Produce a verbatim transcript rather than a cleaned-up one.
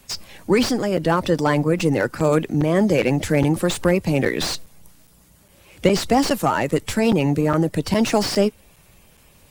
recently adopted language in their code mandating training for spray painters. They specify that training beyond the potential safe